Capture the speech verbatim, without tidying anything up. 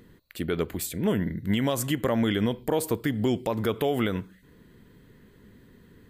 тебе, допустим, ну, не мозги промыли, но просто ты был подготовлен